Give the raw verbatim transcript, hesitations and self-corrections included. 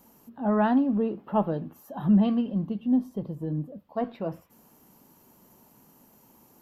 Arani Province are mainly indigenous citizens of Quechua.